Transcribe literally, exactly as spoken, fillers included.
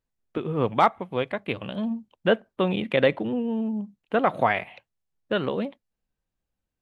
tự hưởng bắp với các kiểu nữa. Đất tôi nghĩ cái đấy cũng rất là khỏe, rất là lỗi.